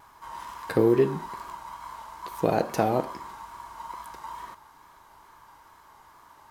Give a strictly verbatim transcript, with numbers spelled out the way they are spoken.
coated, flat top.